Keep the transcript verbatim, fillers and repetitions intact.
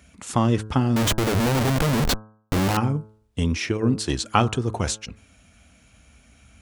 Five pounds would have more than done it. Now, insurance is out of the question.